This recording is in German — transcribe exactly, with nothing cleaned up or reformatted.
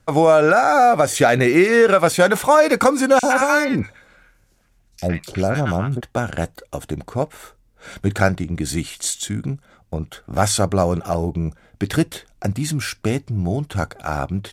Voila, was für eine Ehre, was für eine Freude, kommen Sie nur herein. Ein kleiner Mann mit Barett auf dem Kopf, mit kantigen Gesichtszügen und wasserblauen Augen betritt an diesem späten Montagabend